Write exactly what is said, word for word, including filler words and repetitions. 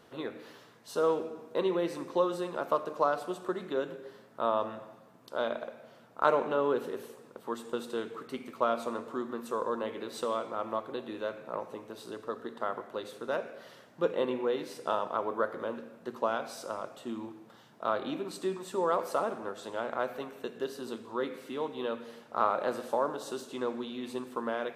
here. So anyways, in closing, I thought the class was pretty good. Um, I, I don't know if, if, if we're supposed to critique the class on improvements or, or negatives, so I, I'm not going to do that. I don't think this is the appropriate time or place for that. But anyways, um, I would recommend the class uh, to uh, even students who are outside of nursing. I, I think that this is a great field. You know, uh, as a pharmacist, you know, we use informatics